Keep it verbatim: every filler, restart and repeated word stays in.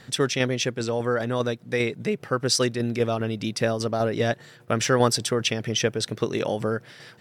Tour Championship is over. I know that they, they purposely didn't give out any details about it yet, but I'm sure once the Tour Championship is completely over,